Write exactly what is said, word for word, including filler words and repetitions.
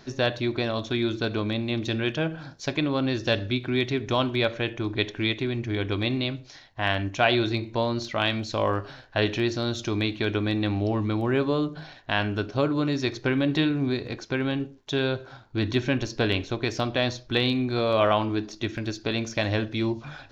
is that you can also use the domain name generator. Second one is that be creative. Don't be afraid to get creative into your domain name and try using puns, rhymes or alliterations to make your domain name more memorable. And the third one is experimental experiment uh, with different spellings. Okay, sometimes playing uh, around with different spellings can help you